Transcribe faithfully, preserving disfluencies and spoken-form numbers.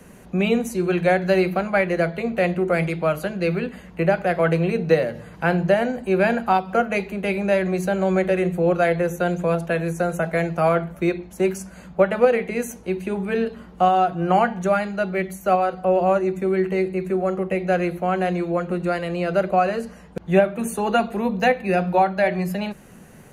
means you will get the refund by deducting ten to twenty percent. They will deduct accordingly there. And then even after taking taking the admission, no matter in fourth edition, first edition, second, third, fifth, sixth, whatever it is, if you will uh, not join the bits or, or or if you will take if you want to take the refund and you want to join any other college, you have to show the proof that you have got the admission in